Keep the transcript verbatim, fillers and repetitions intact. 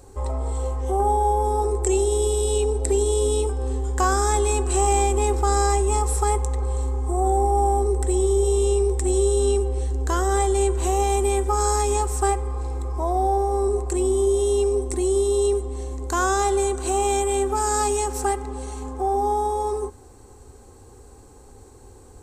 ॐ क्रीं क्रीं कालभैरवाय फट्। ॐ क्रीं क्रीं कालभैरवाय फट्। ॐ क्रीं क्रीं कालभैरवाय फट्।